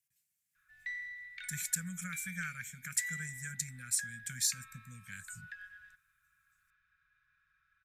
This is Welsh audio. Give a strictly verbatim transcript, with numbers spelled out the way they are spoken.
Dull demograffig arall o gategoreiddio dinas yw ei dwysaith poblogaidd.